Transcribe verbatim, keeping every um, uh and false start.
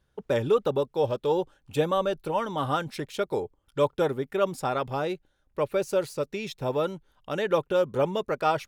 પહેલો તબક્કો હતો જેમાં મેં ત્રણ મહાન શિક્ષકો ડૉક્ટર વિક્રમ સારાભાઈ, પ્રોફેસર સતીશ ધવન અને ડૉક્ટર બ્રહ્મ પ્રકાશ